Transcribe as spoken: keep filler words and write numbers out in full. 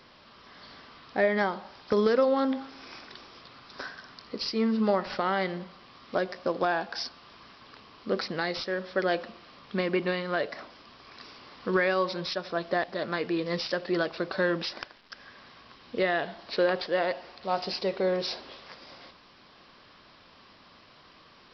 I don't know. The little one, it seems more fine, like the wax. Looks nicer for like maybe doing like rails and stuff like that. That might be, and then stuff be like for curbs. Yeah, so that's that. Lots of stickers.